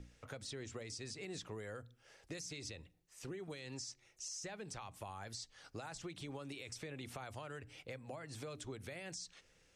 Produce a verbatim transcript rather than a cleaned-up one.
Cup Series races in his career. This season, three wins, seven top fives. Last week, he won the Xfinity five hundred at Martinsville to advance